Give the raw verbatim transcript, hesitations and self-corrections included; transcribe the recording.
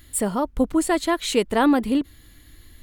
सह फुफ्फुसाच्या क्षेत्रामधील